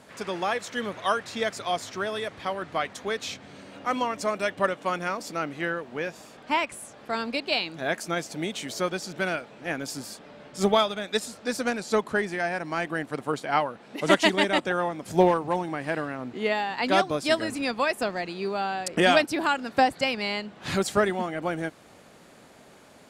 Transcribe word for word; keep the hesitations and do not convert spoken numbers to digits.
To the live stream of R T X Australia, powered by Twitch. I'm Lawrence Sonntag, part of Funhouse, and I'm here with Hex from Good Game. Hex, nice to meet you. So this has been a man. This is this is a wild event. This is this event is so crazy. I had a migraine for the first hour. I was actually laid out there on the floor, rolling my head around. Yeah, and God you're, you're you losing your voice already. You uh, yeah. you went too hard on the first day, man. It was Freddie Wong. I blame him.